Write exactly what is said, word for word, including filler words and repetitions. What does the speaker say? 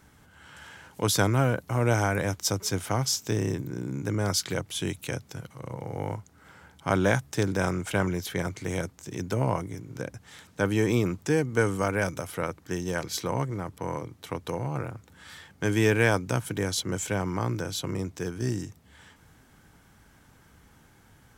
Och sen har, har det här etsat sig fast i det mänskliga psyket och har lett till den främlingsfientlighet idag där vi ju inte behöver vara rädda för att bli ihjälslagna på trottoaren. Men vi är rädda för det som är främmande, som inte är vi.